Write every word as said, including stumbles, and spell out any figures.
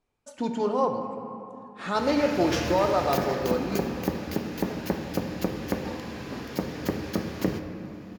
ستون‌ها بود. همه پشتکار و وفاداری